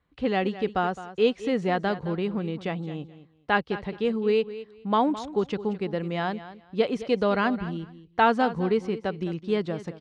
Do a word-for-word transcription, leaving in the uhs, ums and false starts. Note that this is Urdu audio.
کھلاڑی کے پاس ایک سے زیادہ گھوڑے ہونے چاہئیں تاکہ تھکے ہوئے ماؤنٹس کو چکوں کے درمیان یا اس کے دوران بھی تازہ گھوڑے سے تبدیل کیا جا سکے۔